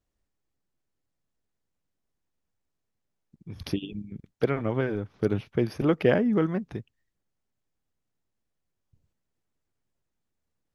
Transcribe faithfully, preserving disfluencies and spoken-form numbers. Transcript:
Sí, pero no, pero, pero pues, es lo que hay igualmente.